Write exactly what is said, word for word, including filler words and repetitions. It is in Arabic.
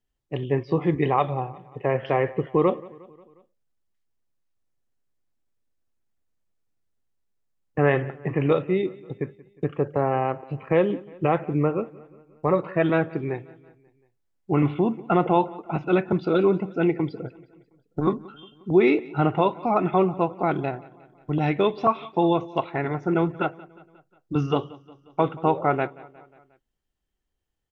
اللي نصوحي بيلعبها بتاعت لعيبة الكورة. تمام، انت دلوقتي بتت- بتت- بتتخيل لاعب في دماغك، وانا بتخيل لاعب في دماغي، والمفروض انا اتوقع هسألك كم سؤال وانت تسألني كم سؤال. تمام. وهنتوقع نحاول نتوقع اللاعب، واللي هيجاوب صح هو الصح. يعني مثلا لو انت بالظبط حاول تتوقع اللاعب.